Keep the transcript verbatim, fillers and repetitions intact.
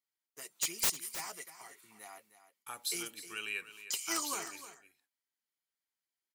that J C Fabic art in that. Absolutely it, brilliant. Killer. Absolutely.